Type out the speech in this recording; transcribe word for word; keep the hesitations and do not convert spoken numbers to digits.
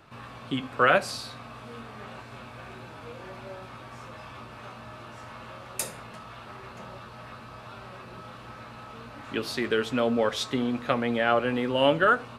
Heat press. You'll see there's no more steam coming out any longer.